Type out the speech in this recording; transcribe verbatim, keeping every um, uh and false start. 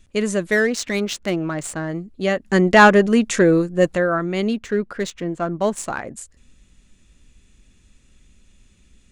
It is a very strange thing, my son, yet undoubtedly true that there are many true Christians on both sides.